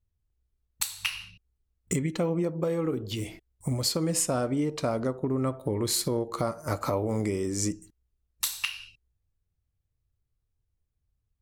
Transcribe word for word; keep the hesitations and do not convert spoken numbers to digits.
Ebitabo bya biology omusomesa abyetaaga ku lunaku olusooka akawungeezi.